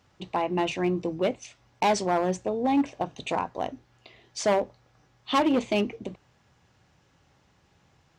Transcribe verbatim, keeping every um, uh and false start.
by measuring the width as well as the length of the droplet. So how do you think the